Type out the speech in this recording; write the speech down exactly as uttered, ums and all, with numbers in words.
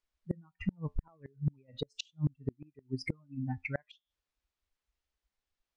The nocturnal prowler whom we had just shown to the reader was going in that direction.